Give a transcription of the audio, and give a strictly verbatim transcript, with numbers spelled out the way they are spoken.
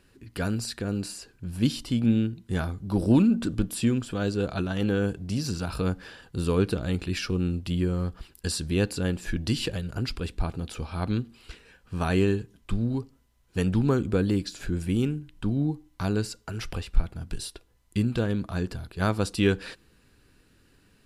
ganz, ganz wichtigen ja, Grund, beziehungsweise alleine diese Sache sollte eigentlich schon dir es wert sein, für dich einen Ansprechpartner zu haben, weil du, wenn du mal überlegst, für wen du alles Ansprechpartner bist in deinem Alltag, ja, was dir